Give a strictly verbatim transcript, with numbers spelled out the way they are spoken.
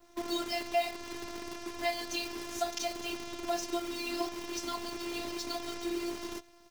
Melody, subjective, what's good to you is not good to you, is not good to you.